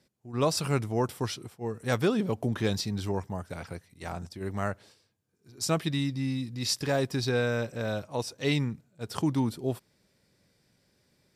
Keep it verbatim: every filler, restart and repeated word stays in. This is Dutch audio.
hoe lastiger het wordt voor, voor... Ja, wil je wel concurrentie in de zorgmarkt eigenlijk? Ja, natuurlijk. Maar snap je die, die, die strijd tussen uh, als één het goed doet of